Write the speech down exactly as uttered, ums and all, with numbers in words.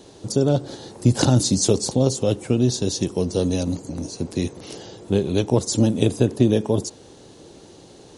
წერა დიდხანს იცოცხლას, მათ შორის ეს იყო ძალიან ესეთი რეკორდსმენ, ერთ-ერთი რეკორდს